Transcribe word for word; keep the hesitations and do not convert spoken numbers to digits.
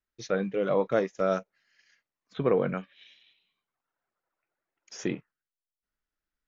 adentro de la boca y está súper bueno. Sí.